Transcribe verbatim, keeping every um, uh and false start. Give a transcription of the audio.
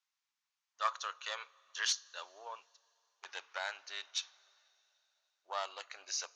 Doctor Kim dressed the wound with a bandage while looking disappointed.